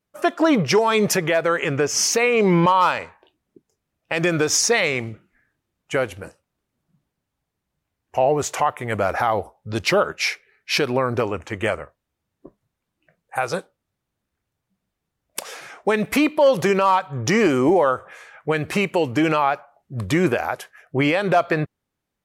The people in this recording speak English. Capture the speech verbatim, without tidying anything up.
perfectly joined together in the same mind and in the same judgment. Paul was talking about how the church should learn to live together. Has it? When people do not do, or when people do not do that, we end up in